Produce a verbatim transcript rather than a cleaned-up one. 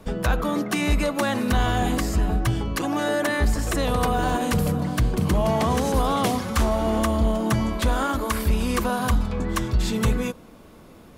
Está contigo es buena esa, tú mereces ese wife. Oh, oh, oh, jungle fever, she make me